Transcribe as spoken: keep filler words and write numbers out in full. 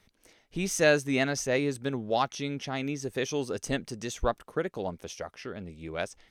He says the N S A has been watching Chinese officials attempt to disrupt critical infrastructure in the U S